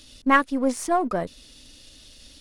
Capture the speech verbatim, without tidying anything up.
Matthew was so good.